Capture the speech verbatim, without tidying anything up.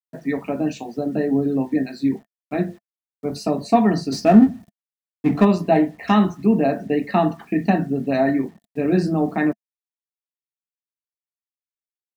your credentials, then they will log in as you, right? With South Sovereign system, because they can't do that, they can't pretend that they are you. There is no kind of